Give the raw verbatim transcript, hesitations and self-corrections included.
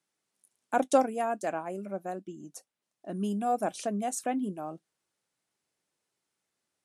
Ar doriad yr Ail Ryfel Byd, ymunodd â'r Llynges Frenhinol.